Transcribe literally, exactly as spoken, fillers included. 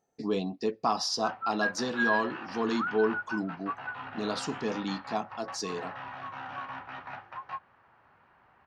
seguente passa all'Azeriol Voleibol Klubu nella Superliqa Azera.